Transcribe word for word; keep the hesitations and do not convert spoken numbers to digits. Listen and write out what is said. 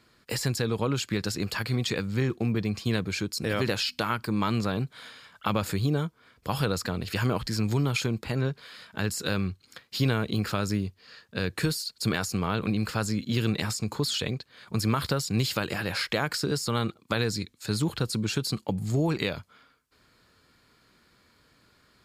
essentielle Rolle spielt, dass eben Takemichi, er will unbedingt Hina beschützen. Ja. Er will der starke Mann sein. Aber für Hina braucht er das gar nicht. Wir haben ja auch diesen wunderschönen Panel, als ähm, Hina ihn quasi äh, küsst zum ersten Mal und ihm quasi ihren ersten Kuss schenkt. Und sie macht das nicht, weil er der Stärkste ist, sondern weil er sie versucht hat zu beschützen, obwohl er